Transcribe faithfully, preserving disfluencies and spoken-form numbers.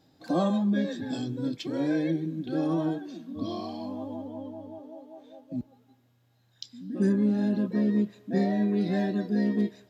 coming and the train don't go. Mary had a baby, Mary had a baby,